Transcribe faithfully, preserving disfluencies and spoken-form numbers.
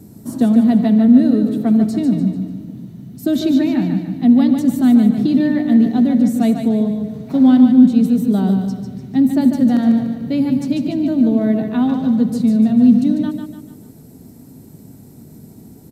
stone had been removed from the tomb. So she ran and went to Simon Peter and the other disciple, the one whom Jesus loved, and said to them, "They have taken the Lord out of the tomb, and we do not